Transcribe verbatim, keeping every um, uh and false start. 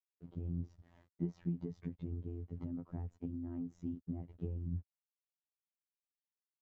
gains. This redistricting gave the Democrats a nine-seat net gain.